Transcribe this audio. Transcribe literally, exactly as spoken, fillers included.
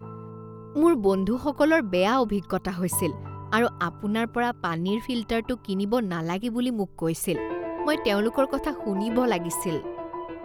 মোৰ বন্ধুসকলৰ বেয়া অভিজ্ঞতা হৈছিল আৰু আপোনাৰ পৰা পানীৰ ফিল্টাৰটো কিনিব নালাগে বুলি মোক কৈছিল। মই তেওঁলোকৰ কথা শুনিব লাগিছিল।